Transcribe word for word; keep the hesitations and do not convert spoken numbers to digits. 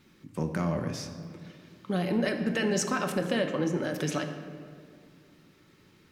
vulgaris. Right, and, but then there's quite often a third one, isn't there? There's like